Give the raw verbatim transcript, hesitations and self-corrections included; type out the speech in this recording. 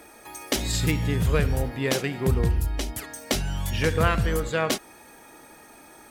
C'était vraiment bien rigolo. Je grimpais aux arbres